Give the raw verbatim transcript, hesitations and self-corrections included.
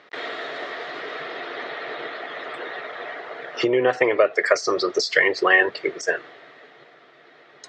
He knew nothing about the customs of the strange land he was in.